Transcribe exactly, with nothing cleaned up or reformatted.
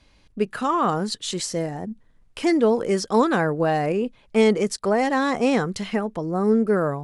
"Because," she said, "Kendall is on our way, and it's glad I am to help a lone girl."